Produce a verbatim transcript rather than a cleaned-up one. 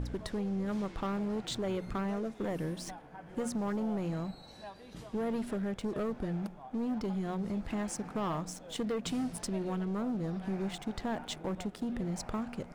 between them, upon which lay a pile of letters, his morning mail, ready for her to open, read to him, and pass across, should there chance to be one among them he wished to touch or to keep in his pocket.